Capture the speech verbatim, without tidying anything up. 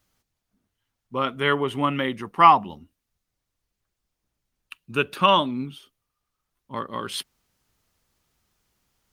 But there was one major problem. The tongues are, are